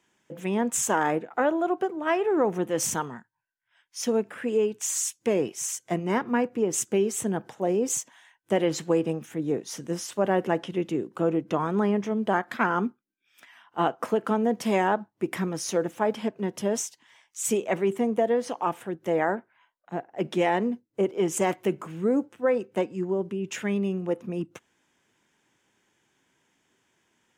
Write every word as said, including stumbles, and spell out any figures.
advanced side are a little bit lighter over the summer. So it creates space, and that might be a space and a place that is waiting for you. So this is what I'd like you to do. Go to dawn landrum dot com, uh, click on the tab, become a certified hypnotist, see everything that is offered there. Uh, again, it is at the group rate that you will be training with me